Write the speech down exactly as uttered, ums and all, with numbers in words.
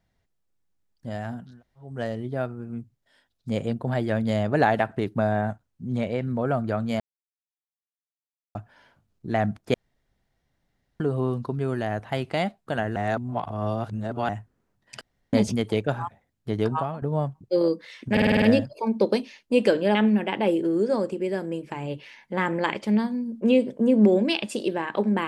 Dạ, cũng là lý do nhà em cũng hay dọn nhà, với lại đặc biệt mà nhà em mỗi lần dọn nhà làm chén lư hương cũng như là thay cát, cái lại là mọi nghệ bò. Nhà, Nhà chị nhà chị có hả? Nhà chị cũng có. có đúng không? Ừ, nó, nó như Dạ. kiểu phong tục ấy, như kiểu như là năm nó đã đầy ứ rồi thì bây giờ mình phải làm lại cho nó như như bố mẹ chị và ông bà